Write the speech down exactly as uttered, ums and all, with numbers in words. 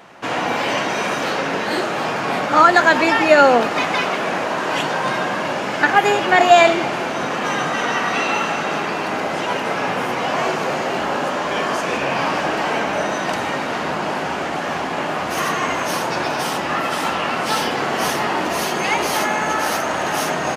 Oo, naka-video. Naka-date, Mariel.